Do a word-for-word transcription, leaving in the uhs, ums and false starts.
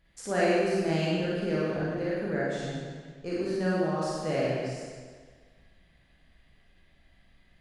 Slaves maimed or killed under their correction, it was no loss of days.